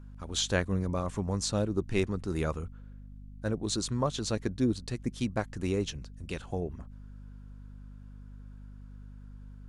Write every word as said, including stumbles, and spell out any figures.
I was staggering about from one side of the pavement to the other, and it was as much as I could do to take the key back to the agent and get home.